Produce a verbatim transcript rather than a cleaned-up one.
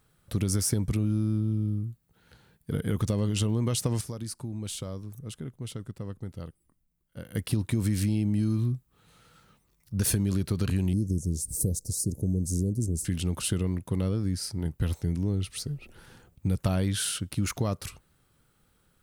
alturas é sempre. Era, era o que eu estava. Já não lembro, acho que estava a falar isso com o Machado. Acho que era com o Machado que eu estava a comentar. Aquilo que eu vivi em miúdo, da família toda reunida, de festas de cerca de muitos anos. Meus filhos não cresceram com nada disso, nem perto nem de longe, percebes? Natais, aqui os quatro.